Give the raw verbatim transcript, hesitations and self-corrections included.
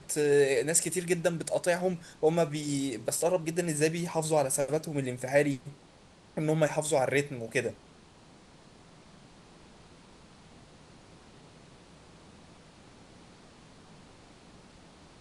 آه، ناس كتير جدا بتقاطعهم. هما بي... بستغرب جدا ازاي بيحافظوا على ثباتهم الانفعالي، ان هم يحافظوا على الريتم وكده.